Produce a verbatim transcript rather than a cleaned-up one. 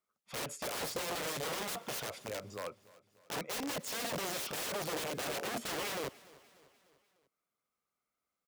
falls die Ausnahmeregelung abgeschafft werden soll. Am Ende zählen diese Schreiben sogar mit einer unverhohlenen